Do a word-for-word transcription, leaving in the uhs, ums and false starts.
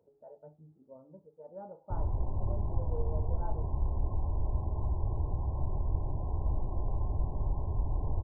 stare pacifico, invece sei arrivato qua e secondi dopo che è arrivato